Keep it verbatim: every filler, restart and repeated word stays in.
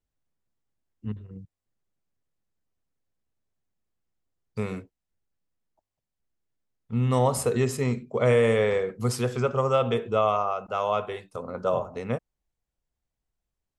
Uhum. Sim. Nossa, e assim, é, você já fez a prova da, A B da, da O A B, então, né? Da ordem, né?